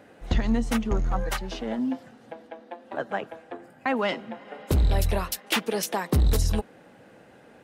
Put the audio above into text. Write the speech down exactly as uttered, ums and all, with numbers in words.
turn this into a competition, but like, I win. Like, keep it a stack.